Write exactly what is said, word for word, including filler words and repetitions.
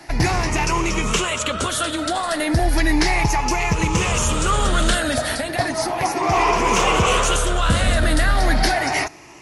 Guns, I don't even flinch. Can push all you want, ain't moving an inch. I rarely miss. You know I'm relentless. Ain't got a choice. No way to present it. Just who I am, and I don't regret it.